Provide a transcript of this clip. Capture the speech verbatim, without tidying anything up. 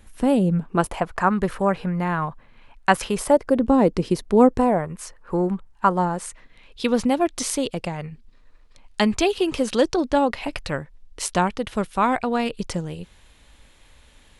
Fame must have come before him now, as he said goodbye to his poor parents, whom, alas, he was never to see again, and taking his little dog Hector, started for far-away Italy.